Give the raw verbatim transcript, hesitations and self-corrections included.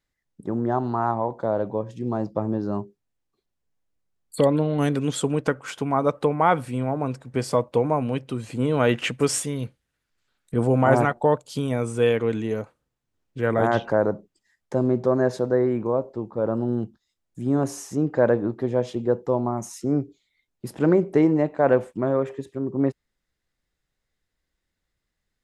Eu me amarro, ó, cara. Gosto demais de parmesão. Só não, ainda não sou muito acostumado a tomar vinho, ó, mano, que o pessoal toma muito vinho, aí tipo assim, eu vou mais na Ah, coquinha zero ali, ó, ah, geladinho. cara. Também tô nessa daí igual a tu, cara. Não vinho assim, cara. O que eu já cheguei a tomar assim. Experimentei, né, cara? Mas eu acho que eu experimentei.